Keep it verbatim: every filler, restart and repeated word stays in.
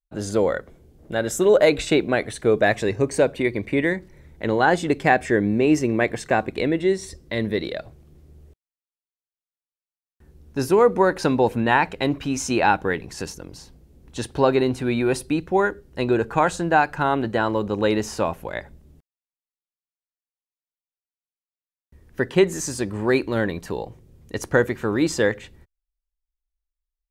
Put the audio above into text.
the Zorb. Now this little egg-shaped microscope actually hooks up to your computer and allows you to capture amazing microscopic images and video. The Zorb works on both Mac and P C operating systems. Just plug it into a U S B port and go to carson dot com to download the latest software. For kids, this is a great learning tool. It's perfect for research,